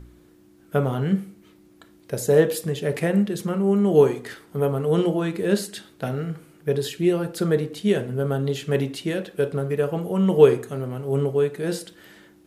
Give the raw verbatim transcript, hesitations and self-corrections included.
Wenn man das Selbst nicht erkennt, ist man unruhig. Und wenn man unruhig ist, dann wird es schwierig zu meditieren. Und wenn man nicht meditiert, wird man wiederum unruhig. Und wenn man unruhig ist,